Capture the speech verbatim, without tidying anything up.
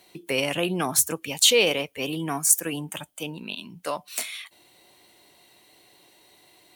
per il nostro piacere, per il nostro intrattenimento.